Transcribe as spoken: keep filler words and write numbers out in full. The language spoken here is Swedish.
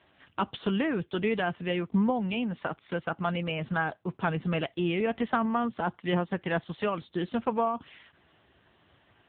Absolut, och det är därför vi har gjort många insatser så att man är med i en sån här upphandling som hela E U gör tillsammans. Att vi har sett till att Socialstyrelsen får vara